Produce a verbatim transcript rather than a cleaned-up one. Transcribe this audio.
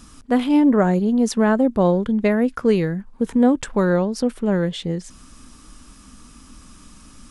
The handwriting is rather bold and very clear, with no twirls or flourishes.